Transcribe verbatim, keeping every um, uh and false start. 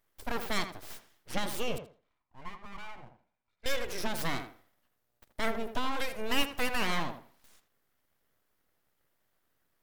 Os profetas, Jesus, filho de José, perguntou-lhe Natanael: